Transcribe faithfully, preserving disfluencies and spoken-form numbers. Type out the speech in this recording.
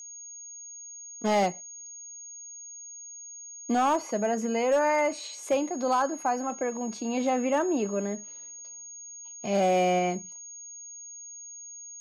É. Nossa, brasileiro é senta do lado, faz uma perguntinha e já vira amigo, né? É,